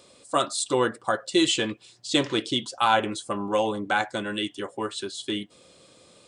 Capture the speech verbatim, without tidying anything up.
front storage partition simply keeps items from rolling back underneath your horse's feet.